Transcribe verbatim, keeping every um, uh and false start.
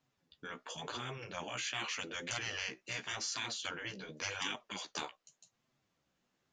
Le programme de recherche de Galilée évinça celui de Della Porta.